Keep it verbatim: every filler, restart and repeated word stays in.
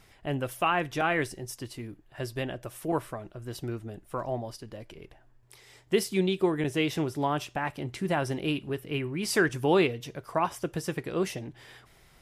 And the Five Gyres Institute has been at the forefront of this movement for almost a decade. This unique organization was launched back in two thousand eight with a research voyage across the Pacific Ocean,